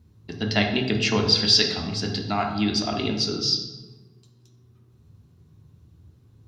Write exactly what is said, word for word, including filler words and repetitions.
is the technique of choice for sitcoms that did not use audiences.